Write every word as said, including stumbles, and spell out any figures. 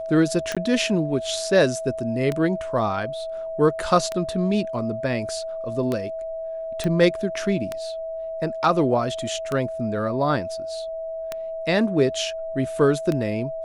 There is a tradition which says that the neighboring tribes were accustomed to meet on the banks of the lake to make their treaties, and otherwise to strengthen their alliances, and which refers the name